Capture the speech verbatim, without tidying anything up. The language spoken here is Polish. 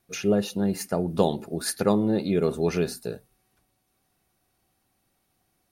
"Przyleśnej stał dąb ustronny i rozłożysty."